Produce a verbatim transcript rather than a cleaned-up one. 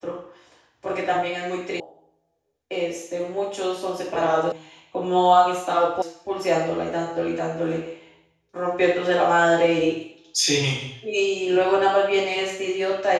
porque también es muy triste. Este, muchos son separados, como han estado pulseándola y dándole y dándole, rompiéndose la madre. Y, sí. Y luego nada más viene este idiota